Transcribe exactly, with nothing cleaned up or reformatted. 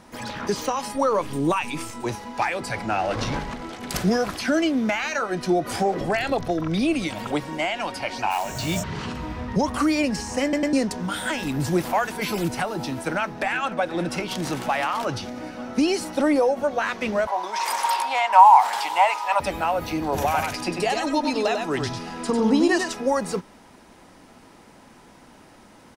The software of life with biotechnology. We're turning matter into a programmable medium with nanotechnology. We're creating sentient minds with artificial intelligence that are not bound by the limitations of biology. These three overlapping revolutions, G N R, genetics, nanotechnology, and robotics, together will be leveraged to lead us towards a